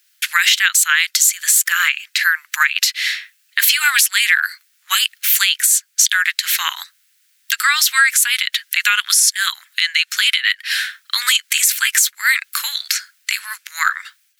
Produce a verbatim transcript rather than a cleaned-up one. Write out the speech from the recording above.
rushed outside to see the sky turn bright. A few hours later, white flakes started to fall. The girls were excited. They thought it was snow, and they played in it. Only these flakes weren't cold. They were warm.